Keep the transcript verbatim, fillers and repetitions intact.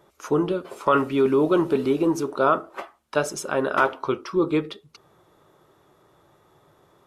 Funde von Biologen belegen sogar, dass es eine Art Kultur gibt,